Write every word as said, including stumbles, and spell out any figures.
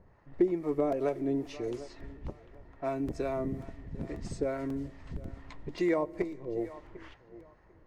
beam of about eleven inches, and um, it's um, a G R P hull.